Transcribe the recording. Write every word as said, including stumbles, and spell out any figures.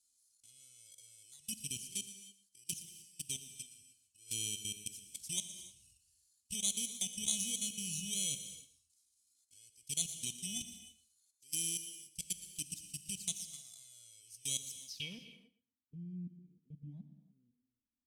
La vitre de flotte est restituée donc le euh, pour aller encourager un des joueurs qui était là sur le cours et qui avait quelques difficultés face à un joueur sanction.